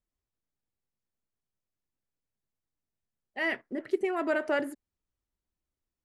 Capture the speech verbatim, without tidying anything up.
É, é porque tem laboratórios